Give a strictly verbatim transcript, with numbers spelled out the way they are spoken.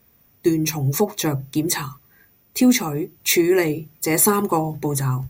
斷重複着檢查、挑取、處理這三個步驟